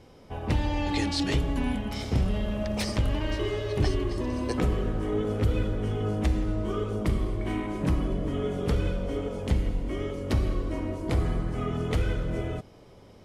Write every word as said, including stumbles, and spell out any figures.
Against me.